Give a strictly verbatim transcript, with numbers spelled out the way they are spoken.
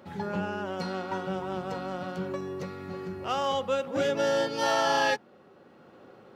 cry. Oh, but women like